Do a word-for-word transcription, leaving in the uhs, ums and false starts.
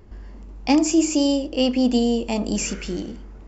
N C C A P D and E C P